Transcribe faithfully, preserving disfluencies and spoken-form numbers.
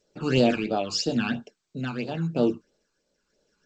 poder arribar al Senat navegant pel